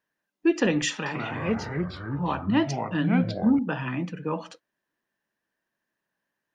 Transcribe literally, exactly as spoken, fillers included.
Uteringsfrijheid hâldt net in ûnbeheind rjocht oan.